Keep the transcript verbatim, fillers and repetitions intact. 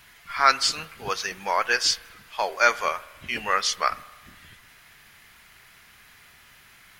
Hansen was a modest, however humorous man.